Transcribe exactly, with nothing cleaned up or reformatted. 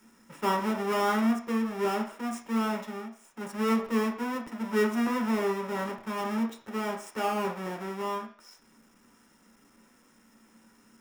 If I had lines both rough and striatus, as wallpaper to the dismal hold on upon which thrust all the other rocks.